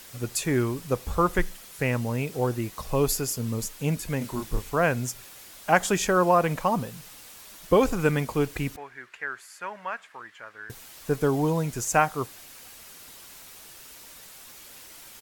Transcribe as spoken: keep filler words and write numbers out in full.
The two, the perfect family or the closest and most intimate group of friends, actually share a lot in common. Both of them include people who care so much for each other that they're willing to sacrifice